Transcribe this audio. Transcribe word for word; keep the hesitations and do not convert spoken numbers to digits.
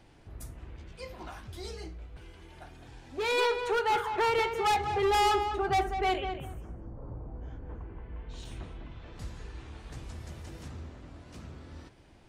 Hivi una akili? Give to the spirits what belongs to the spirits.